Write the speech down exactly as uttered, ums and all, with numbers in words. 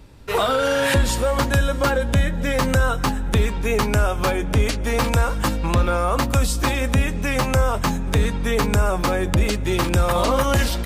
दिल भर दीदी ना दीदी ना भाई दीदी ना मना कुश्ती दीदी ना दीदी ना भाई दीदी ना।